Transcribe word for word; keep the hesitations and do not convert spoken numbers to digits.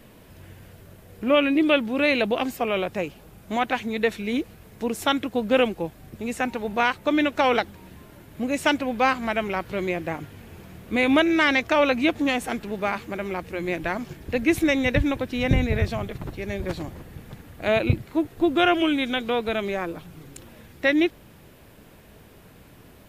loolu ndimbal bu rëy la bu am solo la tey moo tax ñu def lii pour sant ko gërëm ko ñu ngi sant bu baax commune Kaolack mu ngi sant bu baax madame la première dame mais mën naa ne Kaolack yëpp ñooy sant bu baax madame la première dame te gis nañ ne def na ko ci yeneen i région def ko ci yeneen région ku ku gërëmul nit nag doo gërëm yàlla te nit